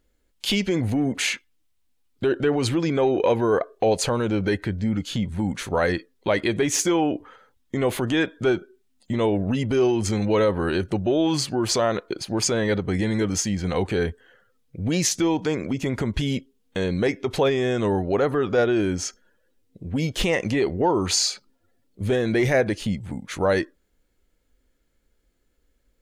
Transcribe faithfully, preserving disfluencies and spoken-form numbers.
keeping Vooch, there there was really no other alternative they could do to keep Vooch, right? Like if they still, you know, forget that, you know, rebuilds and whatever. If the Bulls were sign were saying at the beginning of the season, okay, we still think we can compete and make the play-in or whatever that is, we can't get worse, then they had to keep Vooch, right?